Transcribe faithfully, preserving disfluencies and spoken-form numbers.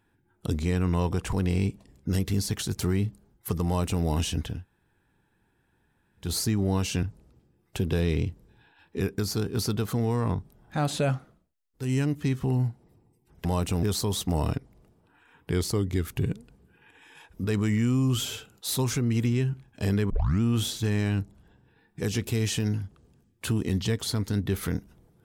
again on August twenty-eighth, nineteen sixty-three, for the March on Washington. To see Washington today, it's a, it's a different world. How so? The young people, March on, they're so smart. They're so gifted. They will use social media and they will use their education to inject something different